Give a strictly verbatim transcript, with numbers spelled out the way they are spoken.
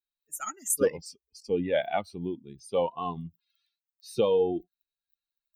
It's honestly. So, so yeah, absolutely. So, um, so